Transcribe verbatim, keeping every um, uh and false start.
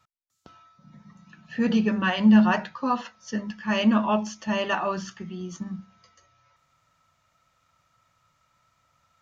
Für die Gemeinde Radkov sind keine Ortsteile ausgewiesen.